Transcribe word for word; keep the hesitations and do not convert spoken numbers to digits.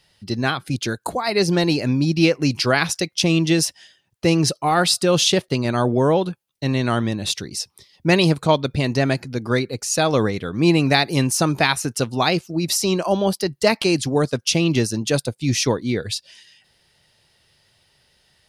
did not feature quite as many immediately drastic changes, things are still shifting in our world and in our ministries. Many have called the pandemic the Great Accelerator, meaning that in some facets of life, we've seen almost a decade's worth of changes in just a few short years.